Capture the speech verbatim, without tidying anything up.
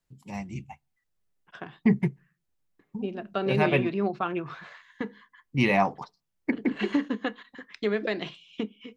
ง่ายดีไปค่ะนี่แหละตอนนี้หนูอยู่ที่หูฟังอยู่ดีแล้วยังไม่ไปไหน